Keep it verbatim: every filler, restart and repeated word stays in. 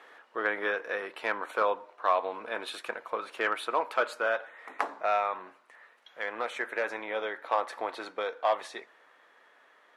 we're going to get a camera failed problem, and it's just going to close the camera. So don't touch that. Um, I'm not sure if it has any other consequences, but obviously